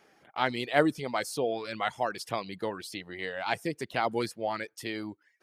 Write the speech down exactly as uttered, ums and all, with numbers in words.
I mean, everything in my soul and my heart is telling me go receiver here. I think the Cowboys want it too.